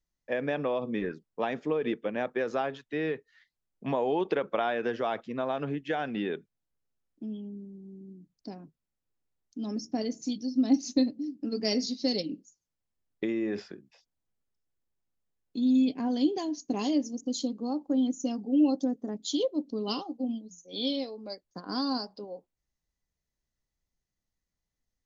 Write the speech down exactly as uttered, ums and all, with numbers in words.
é menor mesmo, lá em Floripa, né? Apesar de ter uma outra praia da Joaquina lá no Rio de Janeiro. Hum, tá. Nomes parecidos, mas lugares diferentes. Isso, isso. E além das praias, você chegou a conhecer algum outro atrativo por lá? Algum museu, mercado?